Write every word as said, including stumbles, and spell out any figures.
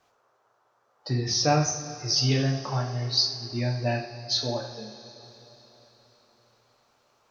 To the south is Yealand Corners and beyond that is Warton.